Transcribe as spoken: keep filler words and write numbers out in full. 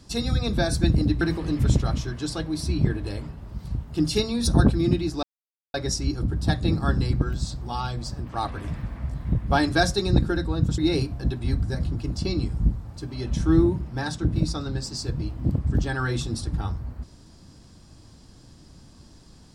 Continuing investment into critical infrastructure, just like we see here today, continues our community's legacy of protecting our neighbors' lives and property. By investing in the critical infrastructure, create a Dubuque that can continue to be a true masterpiece on the Mississippi for generations to come.